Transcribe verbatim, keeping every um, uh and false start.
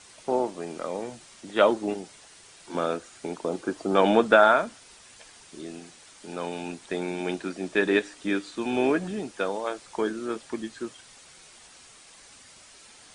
ouvem, não de algum. Mas enquanto isso não mudar, e não tem muitos interesses que isso mude, então as coisas, as políticas